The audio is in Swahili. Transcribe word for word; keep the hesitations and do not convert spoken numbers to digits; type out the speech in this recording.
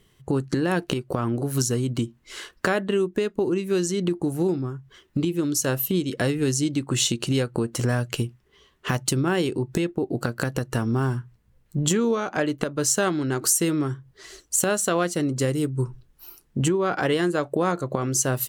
koti lake kwa nguvu zaidi. Kadri upepo ulivyozidi kuvuma, ndivyo msafiri alivyozidi kushikilia koti lake. Hatimaye upepo ukakata tamaa. Jua alitabasamu na kusema, "Sasa wacha nijaribu." Jua alianza kuwaka kwa msafiri.